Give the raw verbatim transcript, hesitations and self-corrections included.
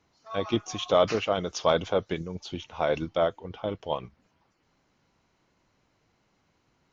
Ergibt sich dadurch eine zweite Verbindung zwischen Heidelberg und Heilbronn.